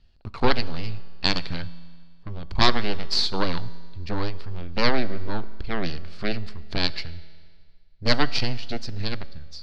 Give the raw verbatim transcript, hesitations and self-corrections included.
Accordingly, Annika, from the poverty of its soil, enjoying from a very remote period freedom from faction, never changed its inhabitants.